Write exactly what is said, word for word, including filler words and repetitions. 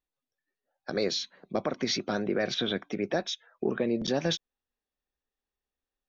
A més, va participar en diverses activitats organitzades